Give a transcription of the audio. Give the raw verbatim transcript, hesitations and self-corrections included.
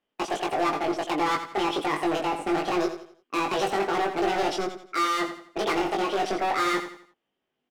Naše zkrátka udělala ta první byla nejlepší, co asi můžete, co jsme mohli mít. Takže z toho pohledu hodně roční a říkám, je to nějaký ročníku a